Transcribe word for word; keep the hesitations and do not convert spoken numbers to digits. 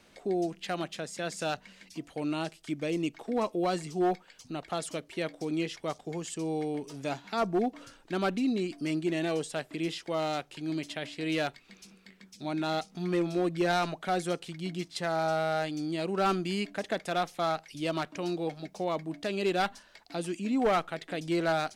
kuu chama cha siasa Iprona kikibaini kuwa uwazi huo unapaswa pia kuonyeshwa kuhusu dhahabu na madini mengine yanayosafirishwa kinyume cha sheria. Mwanamume mmoja mkazi wa kijiji cha Nyarurambi katika tarafa ya Matongo mkoa wa Butanyerera azuiliwa katika jela